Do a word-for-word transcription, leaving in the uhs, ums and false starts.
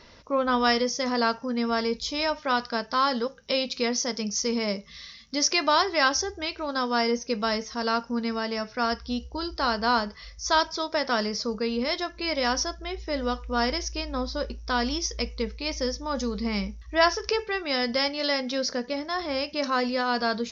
Corona virus से हलाक होने वाले छह अफराद का ताल्लुक एज केयर सेटिंग से है, जिसके बाद रियासत में कोरोना वायरस के बायस हलाक होने वाले अफराद की कुल तादाद सात सौ पैंतालीस हो गई है, जबकि रियासत में फिलवक्त वायरस के नौ सौ इकतालीस एक्टिव केसेस मौजूद हैं। रियासत के प्रीमियर डैनियल एंड्रयूज का कहना है कि हालिया आदाद